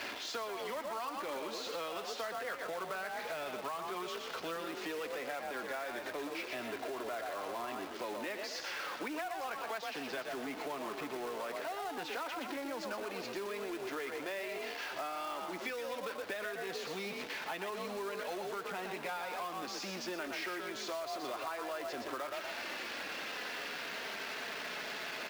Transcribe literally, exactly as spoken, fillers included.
So your Broncos, uh, let's start there. Quarterback, uh, the Broncos clearly feel like they have their guy, the coach, and the quarterback are aligned with Bo Nix. We had a lot of questions after week one where people were like, oh, does Josh McDaniels know what he's doing with Drake May? Uh, we feel a little bit better this week. I know you were an over kind of guy on the season. I'm sure you saw some of the highlights and production.